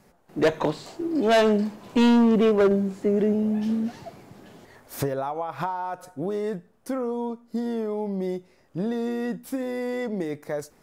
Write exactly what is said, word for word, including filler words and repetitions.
Dekos ngang iriban siring. Fill our heart with true humility, make us